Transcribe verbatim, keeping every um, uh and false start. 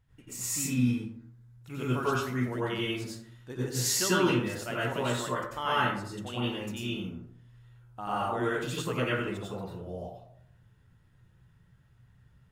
see through the first three, four games the, the silliness that I thought I saw at times in twenty nineteen, uh, where it just looked like everything was going to the wall.